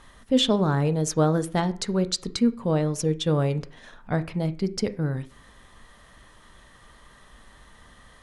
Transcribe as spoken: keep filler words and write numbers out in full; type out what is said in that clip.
Official line, as well as that to which the two coils are joined, are connected to Earth.